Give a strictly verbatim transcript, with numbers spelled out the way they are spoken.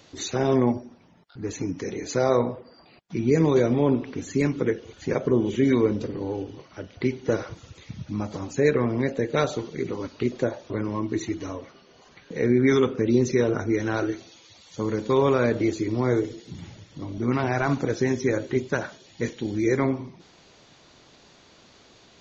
sano, desinteresado y lleno de amor que siempre se ha producido entre los artistas matanceros en este caso y los artistas que nos han visitado. He vivido la experiencia de las bienales, sobre todo la del diecinueve, donde una gran presencia de artistas estuvieron